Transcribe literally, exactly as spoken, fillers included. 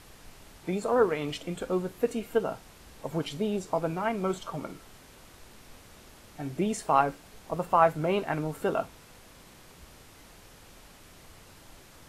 These are arranged into over thirty phyla, of which these are the nine most common, and these five are the five main animal phyla.